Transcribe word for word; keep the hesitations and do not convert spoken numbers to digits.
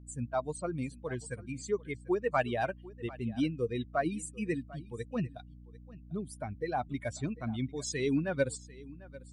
centavos al mes por el servicio que puede variar dependiendo del país y del tipo de cuenta. No obstante, la aplicación también posee una versión